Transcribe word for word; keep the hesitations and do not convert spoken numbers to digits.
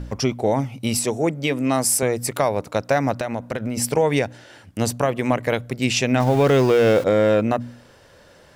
Чуйко. І сьогодні в нас цікава така тема, тема Придністров'я. Насправді в маркерах подій ще не говорили е, на